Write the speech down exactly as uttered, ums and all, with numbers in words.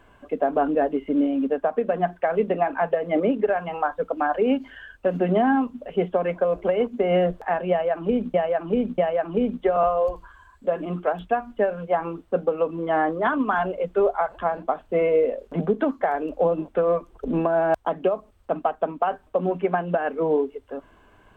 kita bangga di sini gitu. Tapi banyak sekali dengan adanya migran yang masuk kemari, tentunya historical places, area yang hijau, yang hijau, yang hijau, dan infrastruktur yang sebelumnya nyaman itu akan pasti dibutuhkan untuk mengadop tempat-tempat pemukiman baru gitu.